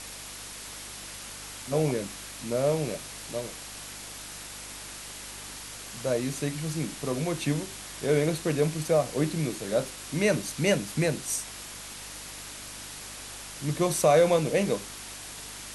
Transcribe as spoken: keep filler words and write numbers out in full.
Não lembro. Não lembro. Não lembro. Daí eu sei que, tipo assim, por algum motivo, eu e o Engels perdemos por, sei lá, oito minutos, tá ligado? Menos, menos, menos. No que eu saio, mano, Engel,